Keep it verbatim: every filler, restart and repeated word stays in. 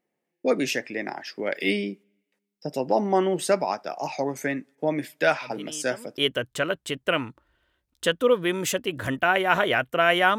وبشكل عشوائي تتضمن سبعة أحرف ومفتاح المسافة. एतत् चलच्चित्रं चतुर्विंशति घण्टायाः यात्रायां